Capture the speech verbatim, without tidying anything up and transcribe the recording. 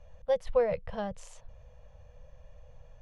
Let's where it cuts.